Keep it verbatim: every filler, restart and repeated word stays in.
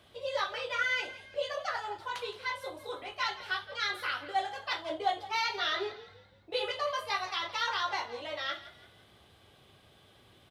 พี่รับไม่ได้พี่ต้องการลงโทษบีขั้นสูงสุดด้วยการพักงานสามเดือนแล้วก็ตัดเงินเดือนแค่นั้นบีไม่ต้องมาแสดงอาการก้าวร้าวแบบนี้เลยนะ